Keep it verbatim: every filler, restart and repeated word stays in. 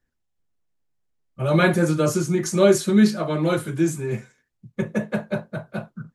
Und dann meinte er so, das ist nichts Neues für mich, aber neu für Disney.